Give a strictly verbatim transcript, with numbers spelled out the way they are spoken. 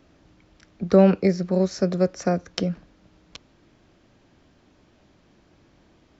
дом из бруса двадцатки